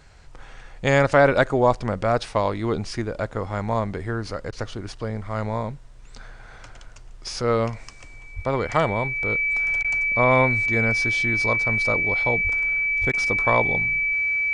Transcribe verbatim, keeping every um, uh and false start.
And if I added echo off to my batch file, you wouldn't see the echo hi mom, but here's uh, it's actually displaying hi mom. So, by the way, hi mom, but um, D N S issues, a lot of times that will help fix the problem.